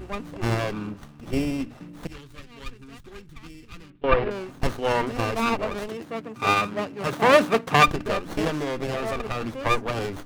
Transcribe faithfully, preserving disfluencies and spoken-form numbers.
Um, he feels like one who's going to be unemployed as long as he wants. Um, as far as the topic goes, he and the Arizona Coyotes part ways